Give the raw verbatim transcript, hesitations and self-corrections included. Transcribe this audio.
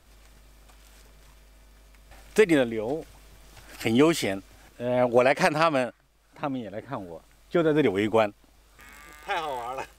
这里的牛很悠闲，呃，我来看他们，他们也来看我，就在这里围观，太好玩了。